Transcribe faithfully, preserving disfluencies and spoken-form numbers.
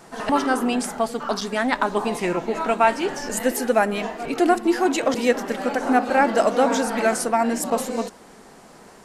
Można zmienić sposób odżywiania albo więcej ruchu wprowadzić? Zdecydowanie. I to nawet nie chodzi o dietę, tylko tak naprawdę o dobrze zbilansowany sposób odżywiania.